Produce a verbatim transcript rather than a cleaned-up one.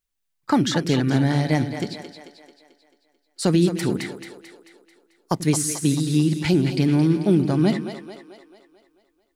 Kanskje til og med med renter. Så vi tror at hvis vi gir penger til noen ungdommer,